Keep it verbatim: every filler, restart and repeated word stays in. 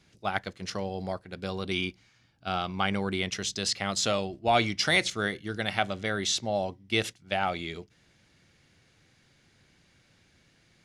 lack of control, marketability, uh, minority interest discount. So while you transfer it, you're going to have a very small gift value.